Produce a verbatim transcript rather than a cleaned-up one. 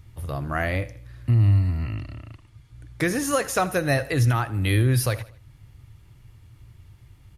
of them, right? Because mm. this is like something that is not news. Like